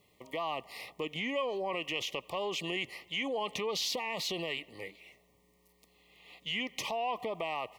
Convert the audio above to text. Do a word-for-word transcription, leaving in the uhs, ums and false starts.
of God. But you don't want to just oppose me. You want to assassinate me. You talk about